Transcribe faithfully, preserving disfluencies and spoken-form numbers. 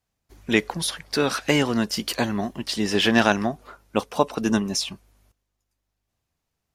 Les constructeurs aéronautiques allemands utilisaient généralement leur propre dénomination.